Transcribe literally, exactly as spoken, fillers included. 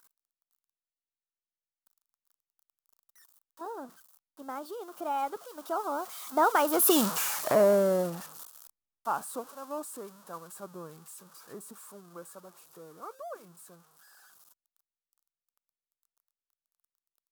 Ah, imagino, credo, prima, que horror. Não, mas assim, é, passou pra você então essa doença, esse fungo, essa bactéria. É uma doença.